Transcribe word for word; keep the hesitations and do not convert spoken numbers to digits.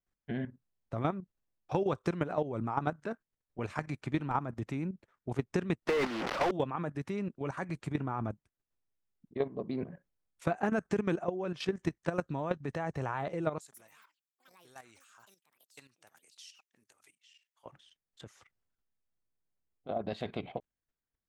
مم. تمام. هو الترم الاول معاه ماده والحاج الكبير معاه مادتين، وفي الترم الثاني هو معاه مادتين والحاج الكبير معاه ماده. يلا بينا. فانا الترم الاول شلت الثلاث مواد بتاعه العائله راس اللائحه. اللائحه انت ما جيتش، انت ما فيش خالص، صفر. لا ده شكل الحب.